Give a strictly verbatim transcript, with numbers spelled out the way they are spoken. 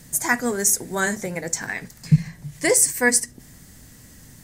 Let's tackle this one thing at a time. This first